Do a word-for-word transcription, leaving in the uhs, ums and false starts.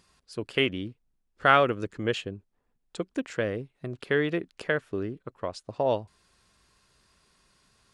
So Katie, proud of the commission, took the tray and carried it carefully across the hall.